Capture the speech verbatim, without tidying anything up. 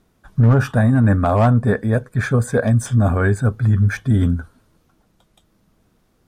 Nur steinerne Mauern der Erdgeschosse einzelner Häuser blieben stehen.